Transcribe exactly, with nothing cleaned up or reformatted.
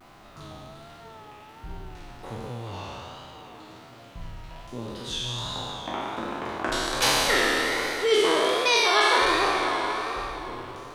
私は